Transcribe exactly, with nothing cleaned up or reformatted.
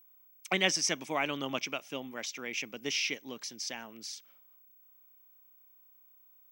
And as I said before, I don't know much about film restoration, but this shit looks and sounds